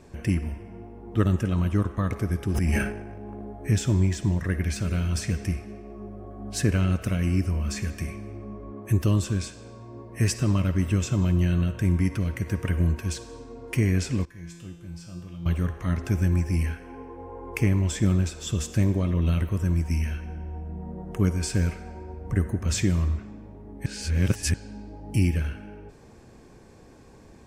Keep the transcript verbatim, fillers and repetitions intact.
activo durante la mayor parte de tu día, eso mismo regresará hacia ti, será atraído hacia ti. Entonces, esta maravillosa mañana te invito a que te preguntes, ¿qué es lo que estoy pensando la mayor parte de mi día? ¿Qué emociones sostengo a lo largo de mi día? Puede ser preocupación, ira,